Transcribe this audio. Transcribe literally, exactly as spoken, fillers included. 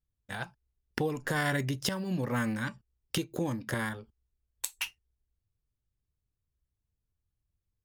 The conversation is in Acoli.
pol kare gichamo muranga ki kwon kal.